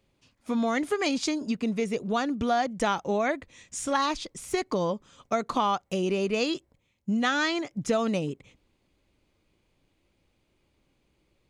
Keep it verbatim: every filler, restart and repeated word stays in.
For more information, you can visit oneblood.org slash sickle or call eight eight eight, nine, donate.